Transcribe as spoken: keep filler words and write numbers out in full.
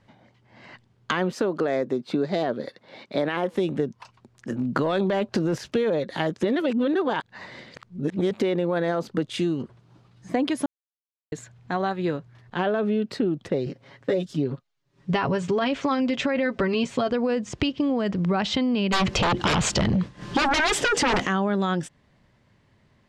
I'm so glad that you have it. And I think that going back to the spirit, I never knew about it to anyone else but you. Thank you so much. I love you. I love you too, Tate. Thank you. That was lifelong Detroiter Bernice Leatherwood speaking with Russian native Tate Austin. You've been listening to an hour-long